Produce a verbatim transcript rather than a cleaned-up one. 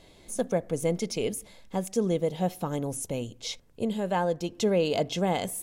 of Representatives has delivered her final speech. In her valedictory address,